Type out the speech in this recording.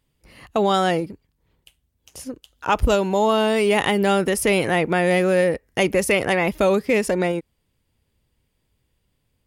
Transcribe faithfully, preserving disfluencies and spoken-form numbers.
I want like upload more. Yeah, I know this ain't like my regular, like this ain't like my focus, like my